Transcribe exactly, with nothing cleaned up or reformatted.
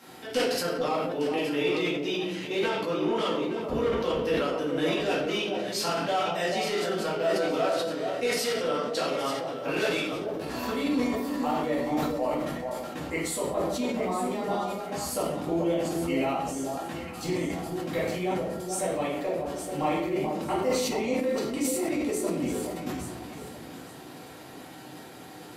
जब सरदार बोले नहीं देखती इन्हां कानूनां नूं पूर्ण तौर ते रद्द नहीं करती साडा एजुकेशन साडा संघर्ष इसी तरह चलना रहेगा। फ्री में आ गए हैं पॉइंट एक सौ पच्चीस बीमारियां का संपूर्ण इलाज जिन्हें गठिया सर्वाइकल माइग्रेन अते शरीर में किसी भी किस्म की